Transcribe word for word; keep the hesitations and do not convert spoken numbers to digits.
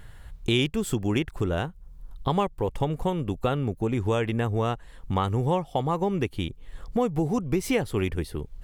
এইটো চুবুৰীত খোলা আমাৰ প্ৰথমখন দোকান মুকলি হোৱাৰ দিনা হোৱা মানুহৰ সমাগম দেখি মই বহুত বেছি আচৰিত হৈছোঁ।